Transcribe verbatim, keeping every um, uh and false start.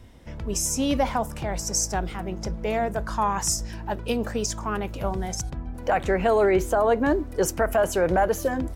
We see the healthcare system having to bear the costs of increased chronic illness. Doctor Hilary Seligman is professor of medicine